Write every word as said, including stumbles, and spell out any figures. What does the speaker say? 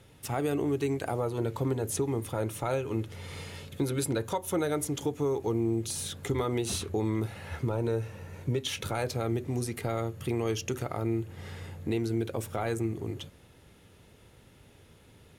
Fabian unbedingt, aber so in der Kombination mit dem freien Fall. Und ich bin so ein bisschen der Kopf von der ganzen Truppe und kümmere mich um meine Mitstreiter, Mitmusiker, bringe neue Stücke an, nehme sie mit auf Reisen und